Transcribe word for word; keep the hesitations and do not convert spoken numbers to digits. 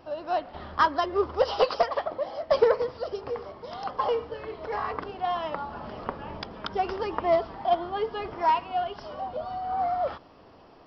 Oh my god, I'm like, I was thinking, I started cracking up. Jack's like this, and then I start cracking up like,